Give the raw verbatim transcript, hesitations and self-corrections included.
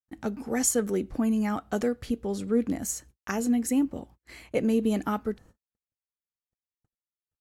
aggressively pointing out other people's rudeness as an example. It may be an opportunity.